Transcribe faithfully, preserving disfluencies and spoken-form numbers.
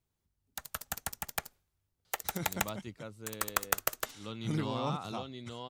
אני באתי כזה לא נינוע, לא נינוע.